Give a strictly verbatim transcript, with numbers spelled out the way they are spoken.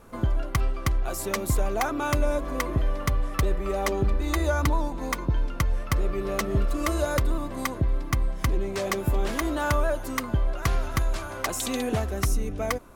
I say oh salam alaikum, baby I won't be a mugu. Baby let me do ya dugu, me ain't gonna find you now where to. I see you like I see Paris.